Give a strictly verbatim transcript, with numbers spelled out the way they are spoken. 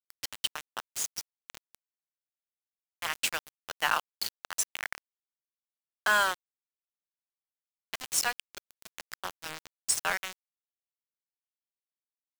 natural without mascara. Um, and I started looking at the color, started